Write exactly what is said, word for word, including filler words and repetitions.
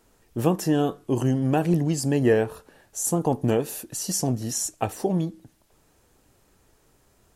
vingt et un rue Marie-Louise Meyer, cinquante-neuf, six cent dix à Fourmies